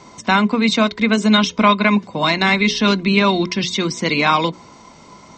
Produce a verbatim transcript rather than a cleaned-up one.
Stanković otkriva za naš program ko je najviše odbijao učešće u serijalu